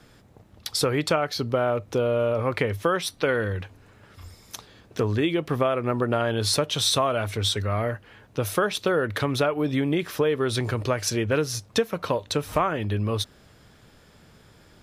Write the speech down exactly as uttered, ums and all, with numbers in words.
So he talks about, uh, okay, first third. The Liga Privada number nine is such a sought-after cigar. The first third comes out with unique flavors and complexity that is difficult to find in most...